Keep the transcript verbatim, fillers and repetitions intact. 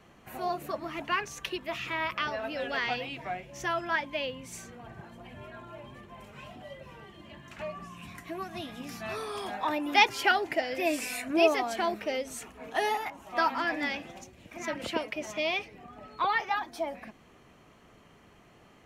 For football headbands to keep the hair out of your way. So like these. Who are these? I need They're chokers. This these are chokers. Uh, aren't they? Some chokers here. I like that choker.